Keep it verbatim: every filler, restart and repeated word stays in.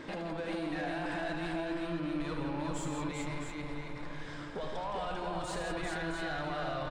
بين أحد من رسله وقالوا سمعنا